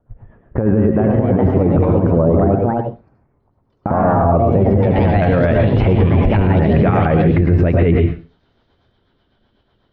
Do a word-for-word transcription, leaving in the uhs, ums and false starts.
Because that's what basically looks like. Uh, they just get better at taking guys, guys, because it's like they